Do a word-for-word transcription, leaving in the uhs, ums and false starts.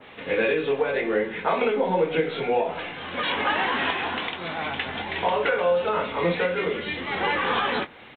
and that is a wedding ring. I'm going to go home and drink some water. All good, all the time. I'm going to start doing this.